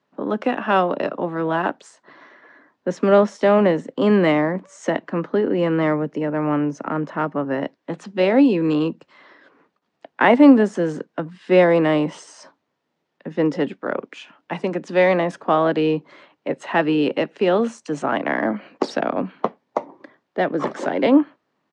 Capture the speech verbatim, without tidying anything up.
But look at how it overlaps. This middle stone is in there, it's set completely in there with the other ones on top of it. It's very unique. I think this is a very nice vintage brooch. I think it's very nice quality. It's heavy. It feels designer. So that was exciting.